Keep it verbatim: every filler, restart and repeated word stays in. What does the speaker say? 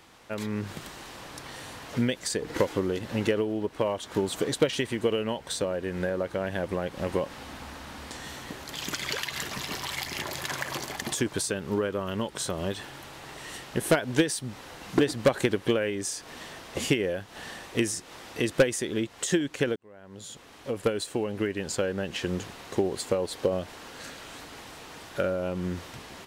Um, mix it properly and get all the particles, especially if you've got an oxide in there like I have, like I've got two percent red iron oxide. In fact, this this bucket of glaze here is is basically two kilograms of those four ingredients I mentioned: quartz, feldspar, um,